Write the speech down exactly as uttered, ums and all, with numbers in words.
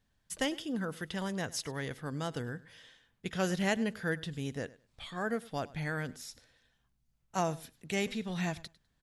thanking her for telling that story of her mother, because it hadn't occurred to me that part of what parents of gay people have to